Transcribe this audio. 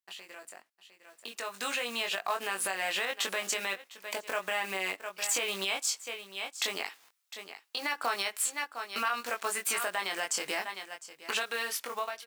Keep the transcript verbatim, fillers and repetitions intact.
naszej drodze. I to w dużej mierze od nas zależy, czy będziemy te problemy chcieli mieć, czy nie. I na koniec mam propozycję zadania dla Ciebie, żeby spróbować